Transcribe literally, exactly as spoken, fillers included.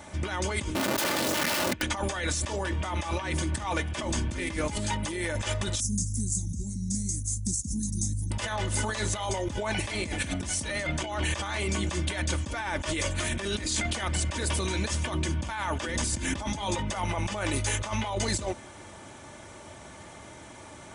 blind waiting. I write a story about my life and call it Coke Pills. Yeah, the truth is I'm one man. The street life, I'm counting friends all on one hand. The sad part, I ain't even got to five yet. Unless you count this pistol and this fucking Pyrex. I'm all about my money. I'm always on